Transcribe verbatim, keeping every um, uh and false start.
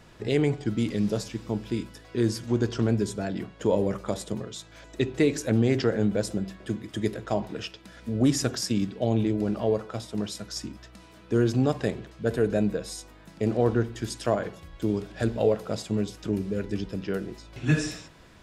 Aiming to be industry complete is with a tremendous value to our customers. It takes a major investment to, to get accomplished. We succeed only when our customers succeed. There is nothing better than this in order to strive to help our customers through their digital journeys. Let's